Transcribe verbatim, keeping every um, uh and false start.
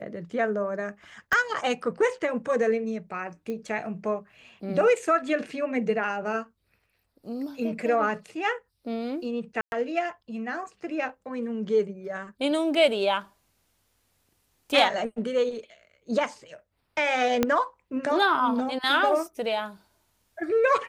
chiederti allora. Ah, ecco, questa è un po' dalle mie parti, cioè un po'. Mm. Dove sorge il fiume Drava? Ma In che cosa? Croazia, Mm? in Italia, in Austria o in Ungheria? In Ungheria. Ti è? Eh, direi yes. Eh, no, no, No, no, in no, Austria. no.